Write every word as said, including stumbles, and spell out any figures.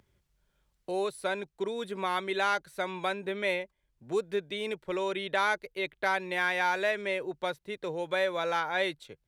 ओ SunCruz मामिलाक सम्बन्धमे बुधदिन फ्लोरिडाक एकटा न्यायालयमे उपस्थित होबयवला अछि।